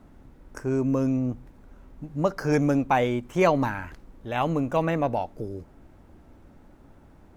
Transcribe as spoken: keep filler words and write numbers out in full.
คือมึงเมื่อคืนมึงไปเที่ยวมาแล้วมึงก็ไม่มาบอกกู